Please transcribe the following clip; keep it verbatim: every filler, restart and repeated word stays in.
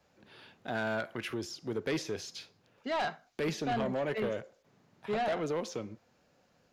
uh, which was with a bassist. Yeah. Bass and harmonica. Yeah. That was awesome.